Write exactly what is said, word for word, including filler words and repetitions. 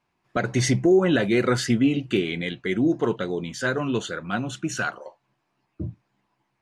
Participó en la guerra civil que en el Perú protagonizaron los hermanos Pizarro.